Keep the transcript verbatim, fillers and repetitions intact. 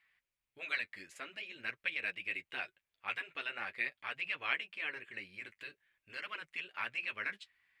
உங்களுக்கு சந்தையில் நற்பெயர் அதிகரித்தால் அதன் பலனாக அதிக வாடிக்கையாளர்களை ஈர்த்து நிறுவனத்தில் அதிக வளர்ச்சி